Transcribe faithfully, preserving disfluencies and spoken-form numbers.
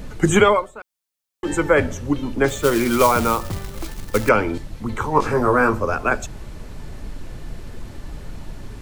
But you know what I'm saying? Events wouldn't necessarily line up again. We can't hang around for that. That's